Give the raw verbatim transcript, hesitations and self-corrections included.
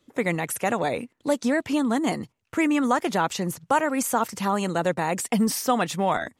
for your next getaway. Like European linen, premium luggage options, buttery soft Italian leather bags, and so much more.